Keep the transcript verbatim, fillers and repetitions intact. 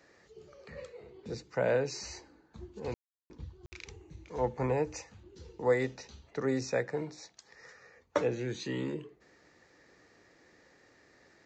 Just press and open it. Wait three seconds. As you see,